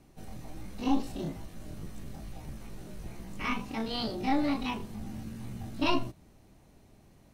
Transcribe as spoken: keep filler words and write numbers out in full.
Exit. Saat समय हिँड्न